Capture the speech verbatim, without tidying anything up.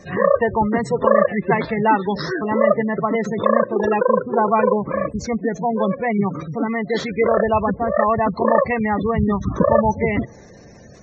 Te convenzo con el freestyle que largo. Solamente me parece que en esto de la cultura valgo y siempre pongo empeño. Solamente si quiero de la batalza ahora como que me adueño. Como que